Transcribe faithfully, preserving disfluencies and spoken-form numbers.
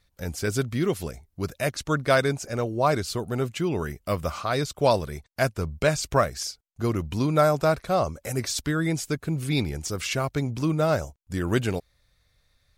and says it beautifully with expert guidance and a wide assortment of jewelry of the highest quality at the best price. Go to Blue Nile dot com and experience the convenience of shopping Blue Nile, the original.